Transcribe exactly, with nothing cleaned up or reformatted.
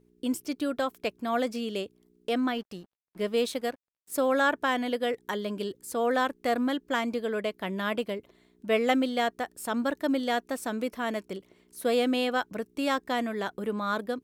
institute of ടെക്നോളജിയിലെ (M I T) ഗവേഷകർ solar പാനലുകൾ അല്ലെങ്കിൽ സോളാർ തെർമൽ പ്ലാന്റുകളുടെ കണ്ണാടികൾ വെള്ളമില്ലാത്ത, സമ്പർക്കമില്ലാത്ത സംവിധാനത്തിൽ സ്വയമേവ വൃത്തിയാക്കാനുള്ള ഒരു മാർഗ്ഗം